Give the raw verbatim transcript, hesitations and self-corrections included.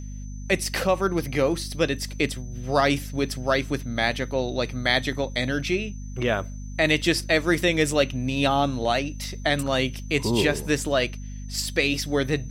it's covered with ghosts, but it's it's rife it's rife with magical like magical energy. Yeah. And it just everything is like neon light and like it's Ooh. just this like space where the